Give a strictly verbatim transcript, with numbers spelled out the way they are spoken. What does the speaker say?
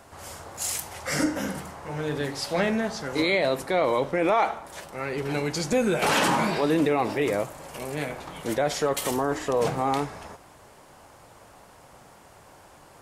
Want me to explain this? Or what? Yeah, let's go. Open it up. Alright, even though we just did that. Well, didn't do it on video. Oh, yeah. Industrial commercial, huh?